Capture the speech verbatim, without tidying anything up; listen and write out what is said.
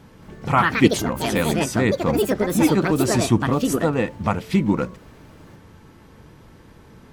Praktično, celim svetom, nikako da se suprotstave bar figurativno.